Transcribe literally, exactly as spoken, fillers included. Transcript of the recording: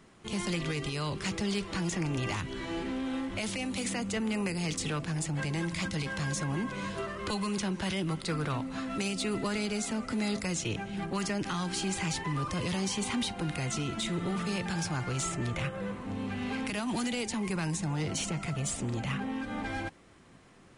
캐톨릭 라디오 가톨릭 방송입니다. 에프엠 백사 점 영 메가헤르츠로 방송되는 가톨릭 방송은 복음 전파를 목적으로 매주 월요일에서 금요일까지 오전 아홉 시 사십 분부터 열한 시 삼십 분까지 주 오 회 방송하고 있습니다. 그럼 오늘의 정규 방송을 시작하겠습니다.